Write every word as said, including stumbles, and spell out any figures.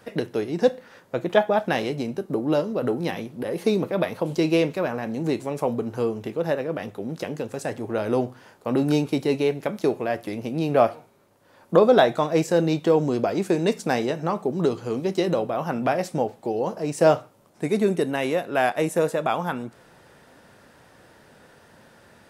được tùy ý thích. Và cái trackpad này diện tích đủ lớn và đủ nhạy để khi mà các bạn không chơi game, các bạn làm những việc văn phòng bình thường thì có thể là các bạn cũng chẳng cần phải xài chuột rời luôn. Còn đương nhiên khi chơi game cắm chuột là chuyện hiển nhiên rồi. Đối với lại con Acer Nitro mười bảy Phoenix này á, nó cũng được hưởng cái chế độ bảo hành ba S một của Acer. Thì cái chương trình này á, là Acer sẽ bảo hành